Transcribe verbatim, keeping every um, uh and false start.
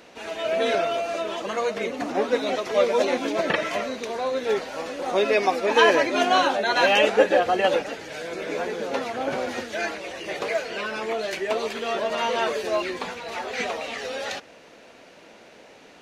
খালি আছে